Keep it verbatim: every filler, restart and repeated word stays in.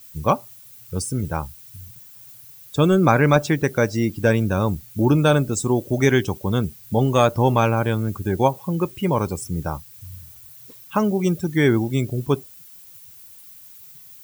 건가? 였습니다. 저는 말을 마칠 때까지 기다린 다음 모른다는 뜻으로 고개를 젓고는 뭔가 더 말하려는 그들과 황급히 멀어졌습니다. 한국인 특유의 외국인 공포